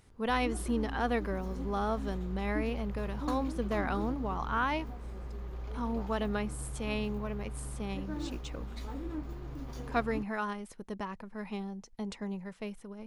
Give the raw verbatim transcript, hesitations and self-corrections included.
Would I have seen other girls love and marry and go to homes of their own while I... Oh, what am I saying? What am I saying? She choked, covering her eyes with the back of her hand and turning her face away.